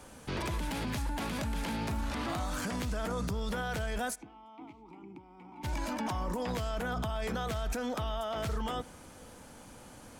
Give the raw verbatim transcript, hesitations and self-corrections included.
Ақындар дудар айға арулары айналатын арман.